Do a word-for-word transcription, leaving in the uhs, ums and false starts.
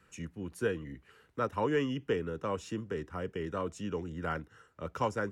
局部阵雨。那桃园以北呢，到新北、台北到基隆、宜兰，呃，靠山